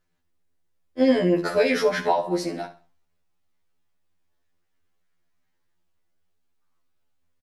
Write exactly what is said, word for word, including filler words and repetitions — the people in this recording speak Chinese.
嗯，可以说是保护性的。